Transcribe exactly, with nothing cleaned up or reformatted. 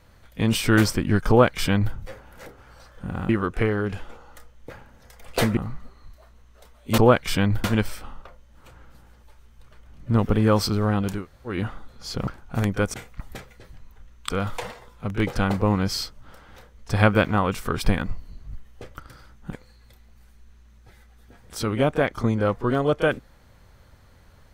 ensures that your collection uh, be repaired, can be uh, collection, even if nobody else is around to do it for you. So I think that's a, a big time bonus to have that knowledge firsthand. So we got that cleaned up. We're gonna let that